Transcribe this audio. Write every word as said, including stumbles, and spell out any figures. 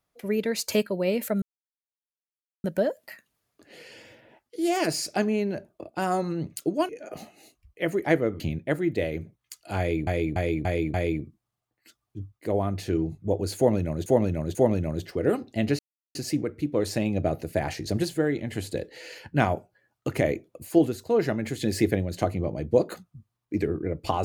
readers take away from the book? Yes. I mean, um, one, every, I have a routine. Every day I, I, I, I, I go on to what was formerly known as, formerly known as, formerly known as Twitter, and just to see what people are saying about the fascists. I'm just very interested. Now, okay, full disclosure, I'm interested to see if anyone's talking about my book, either in a positive